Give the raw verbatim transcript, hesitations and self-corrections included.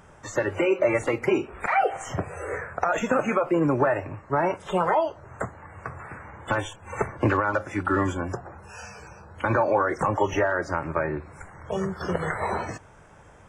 to set a date ASAP. Great! Uh, she talked to you about being in the wedding, right? Can't wait. I just need to round up a few groomsmen. And don't worry, Uncle Jared's not invited. Thank you.